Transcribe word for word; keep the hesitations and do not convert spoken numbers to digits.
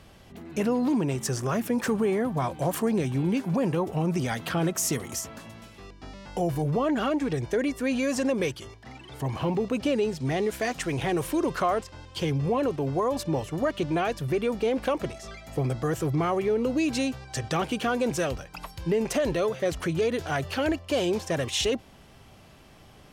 It illuminates his life and career while offering a unique window on the iconic series. Over one hundred thirty-three years in the making, from humble beginnings manufacturing Hanafuda cards came one of the world's most recognized video game companies. From the birth of Mario and Luigi to Donkey Kong and Zelda, Nintendo has created iconic games that have shaped